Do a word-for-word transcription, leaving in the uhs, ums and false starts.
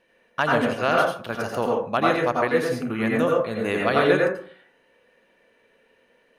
Años atrás rechazó varios papeles incluyendo el de Violet